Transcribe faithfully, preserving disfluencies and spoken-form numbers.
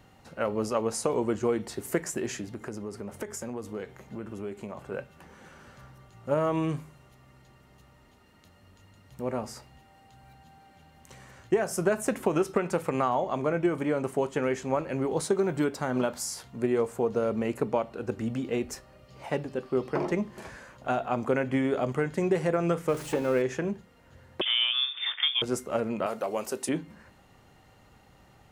I was, I was so overjoyed to fix the issues because it was going to fix and it was, work, it was working after that. Um, what else? Yeah, so that's it for this printer for now. I'm going to do a video on the fourth generation one, and we're also going to do a time-lapse video for the MakerBot, the B B eight head that we're printing. Uh, I'm going to do, I'm printing the head on the fifth generation. I just, I, I wanted to.